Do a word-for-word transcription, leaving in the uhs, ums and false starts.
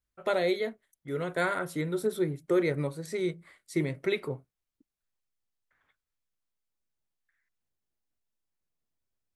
para ella y uno acá haciéndose sus historias. No sé si, si me explico.